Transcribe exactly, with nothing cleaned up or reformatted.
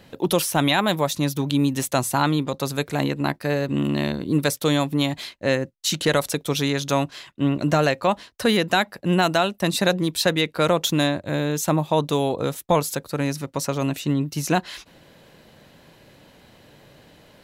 utożsamiamy właśnie z długimi dystansami, bo to zwykle jednak inwestują w nie ci kierowcy, którzy jeżdżą daleko, to jednak nadal ten średni przebieg roczny samochodu w Polsce, który jest wyposażony w silnik diesla,